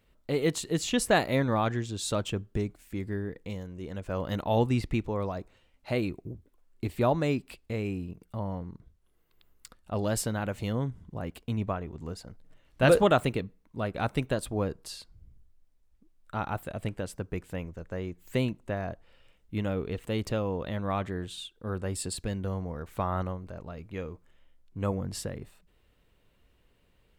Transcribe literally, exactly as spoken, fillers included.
It's it's just that Aaron Rodgers is such a big figure in the N F L, and all these people are like, hey, if y'all make a um a lesson out of him, like anybody would listen. That's but, what I think it like. I think that's what I I, th- I think that's the big thing, that they think that, you know, if they tell Aaron Rodgers or they suspend him or fine him, that like, yo, no one's safe.